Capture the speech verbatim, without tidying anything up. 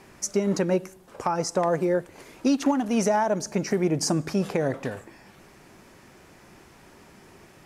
mixed in to make pi star here. Each one of these atoms contributed some p character.